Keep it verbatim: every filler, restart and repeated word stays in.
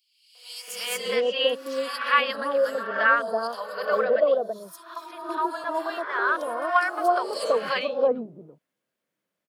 ꯂꯦꯇꯦꯁꯁꯤ ꯊꯥꯏ ꯑꯃꯒꯤ ꯃꯅꯨꯡꯗ ꯇꯧꯒꯗꯧꯔꯕꯅꯤ꯫ ꯍꯧꯖꯤꯛ ꯐꯥꯎꯕꯗ ꯃꯈꯣꯏꯅ ꯋꯥꯔꯃꯞ ꯇꯧꯗ꯭ꯔꯤꯕ ꯀꯔꯤꯒꯤꯅꯣ?